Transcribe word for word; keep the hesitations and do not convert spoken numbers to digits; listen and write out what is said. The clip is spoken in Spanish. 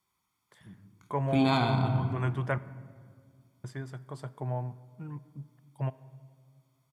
como Claro. donde tú te haciendo esas cosas como, mm, como